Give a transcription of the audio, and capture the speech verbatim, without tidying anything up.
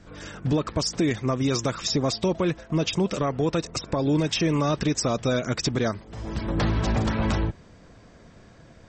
Блокпосты на въездах в Севастополь начнут работать с полуночи на тридцатое октября.